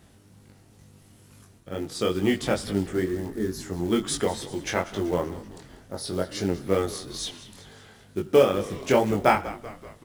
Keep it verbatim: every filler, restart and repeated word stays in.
And so the New Testament reading is from Luke's Gospel, chapter one, a selection of verses. The birth of John the Baptist.